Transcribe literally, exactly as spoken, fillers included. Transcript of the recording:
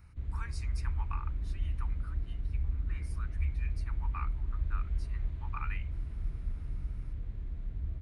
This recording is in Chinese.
宽型前握把是一种可以提供类似垂直前握把功能的前握把类。